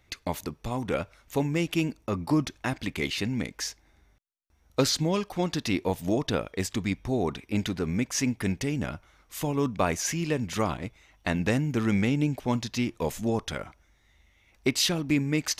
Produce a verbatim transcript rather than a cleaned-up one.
of the powder for making a good application mix. A small quantity of water is to be poured into the mixing container, followed by seal and dry, and then the remaining quantity of water. It shall be mixed